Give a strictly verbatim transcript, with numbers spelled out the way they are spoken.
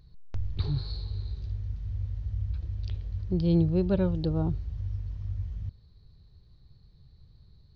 день выборов два